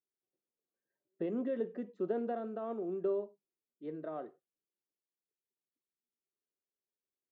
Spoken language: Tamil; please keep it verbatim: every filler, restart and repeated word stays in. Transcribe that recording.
பெண்களுக்குச் சுதந்தரந்தான் உண்டோ? என்றாள்.